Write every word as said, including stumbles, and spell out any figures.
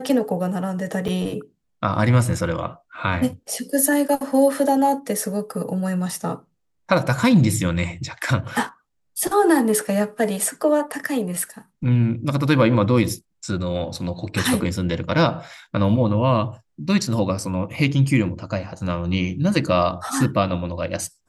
キノコが並んでたり、あ、ありますね、それは。はい。ね、食材が豊富だなってすごく思いました。ただ高いんですよね、若干。あ、そうなんですか。やっぱりそこは高いんですか？うん、なんか例えば今ドイツのその国境はい。近くに住んでるから、あの思うのは、ドイツの方がその平均給料も高いはずなのに、なぜかスーはい。パーのものが安